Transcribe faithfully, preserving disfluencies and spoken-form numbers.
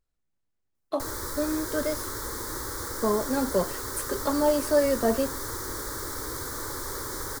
あ、本当ですか？なんか、つく、あんまりそういうバゲッ